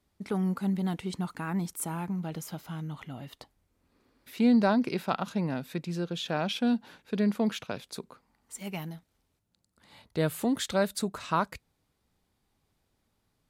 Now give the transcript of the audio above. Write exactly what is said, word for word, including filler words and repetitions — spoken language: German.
Ermittlungen können wir natürlich noch gar nichts sagen, weil das Verfahren noch läuft. Vielen Dank, Eva Achinger, für diese Recherche für den Funkstreifzug. Sehr gerne. Der Funkstreifzug hakt